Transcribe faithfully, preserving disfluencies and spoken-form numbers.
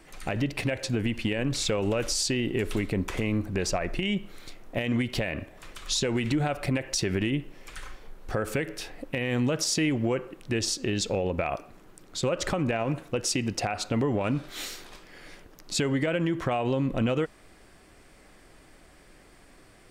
I did connect to the V P N, so let's see if we can ping this I P, and we can. So we do have connectivity. Perfect. And let's see what this is all about. So let's come down. Let's see the task number one. So we got a new problem, another